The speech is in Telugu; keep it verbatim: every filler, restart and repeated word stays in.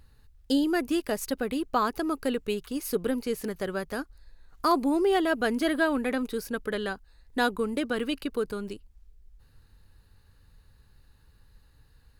ఈమధ్యే కష్టపడి పాత మొక్కలు పీకి, శుభ్రం చేసిన తర్వాత ఆ భూమి అలా బంజరుగా ఉండడం చూసినప్పుడల్లా నా గుండె బరువెక్కిపోతోంది.